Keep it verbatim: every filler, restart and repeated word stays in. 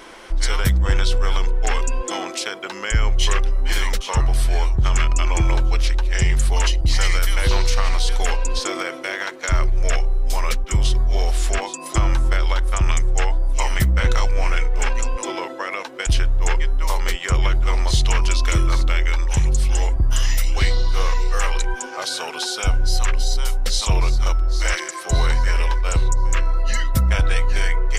Tell that grain is real important. Don't check the mail, bro. You didn't call before coming. I don't know what you came for. Sell that bag, I'm trying to score. Sell that bag, I got more. Want a deuce or a four. Come back like I'm Encore. Call me back, I want it door. Pull up right up at your door. Call me up like I'm a store. Just got them banging on the floor. Wake up early. I sold a seven. Sold a couple back before it hit eleven. Got that good